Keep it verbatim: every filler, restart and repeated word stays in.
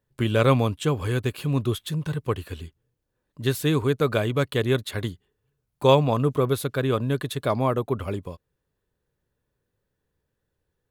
ପିଲାର ମଞ୍ଚ ଭୟ ଦେଖି ମୁଁ ଦୁଶ୍ଚିନ୍ତାରେ ପଡ଼ିଗଲି ଯେ ସେ ହୁଏତ ଗାଇବା କ୍ୟାରିୟର ଛାଡ଼ି କମ୍ ଅନୁପ୍ରବେଶକାରୀ ଅନ୍ୟ କିଛି କାମ ଆଡ଼କୁ ଢଳିବ।